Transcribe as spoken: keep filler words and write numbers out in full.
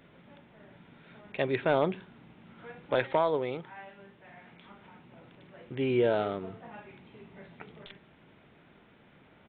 can be found by following the um,